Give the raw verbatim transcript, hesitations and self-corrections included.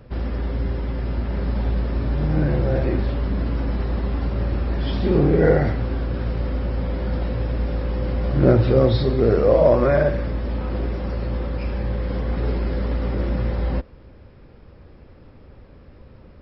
Anyways, still here. And I feel so good. Oh, man.